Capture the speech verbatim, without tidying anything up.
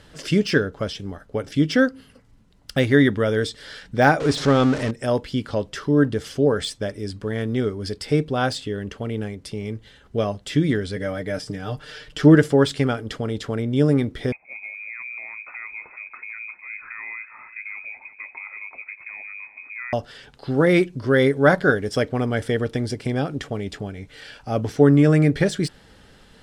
Future, question mark. What future? I hear you, brothers. That was from an L P called Tour de Force that is brand new. It was a tape last year in twenty nineteen. Well, two years ago, I guess now. Tour de Force came out in twenty twenty. Kneeling in Piss. Great, great record. It's like one of my favorite things that came out in twenty twenty. Uh, before Kneeling in Piss, we...